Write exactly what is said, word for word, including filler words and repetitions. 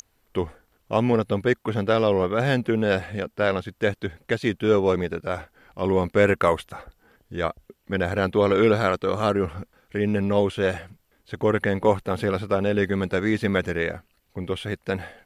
ammuttu. Ammunnat on pikkusen tällä alueella vähentyneet ja täällä on sitten tehty käsityövoimia tätä alueen perkausta. Ja me nähdään tuolla ylhäällä tuo harjun rinne nousee. Se korkein kohta on siellä sata neljäkymmentäviisi metriä. Kun tuossa sitten